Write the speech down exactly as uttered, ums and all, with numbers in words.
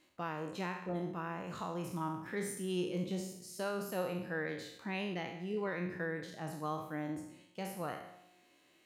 by Jacqueline, by Holly's mom, Christy, and just so, so encouraged, praying that you were encouraged as well, friends. Guess what?